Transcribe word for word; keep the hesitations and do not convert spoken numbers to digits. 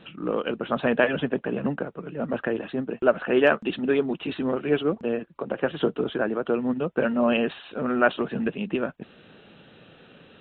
lo, el personal sanitario no se infectaría nunca, porque lleva mascarilla siempre. La mascarilla disminuye muchísimo el riesgo de contagiarse, sobre todo si la lleva todo el mundo, pero no es la solución definitiva.